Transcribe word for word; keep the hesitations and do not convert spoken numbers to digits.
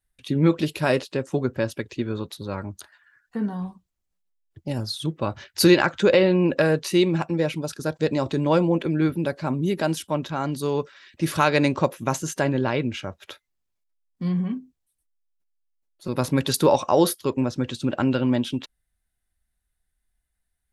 Die Möglichkeit der Vogelperspektive sozusagen. Genau. Ja, super. Zu den aktuellen äh, Themen hatten wir ja schon was gesagt. Wir hatten ja auch den Neumond im Löwen. Da kam mir ganz spontan so die Frage in den Kopf, was ist deine Leidenschaft? Mhm. So, was möchtest du auch ausdrücken? Was möchtest du mit anderen Menschen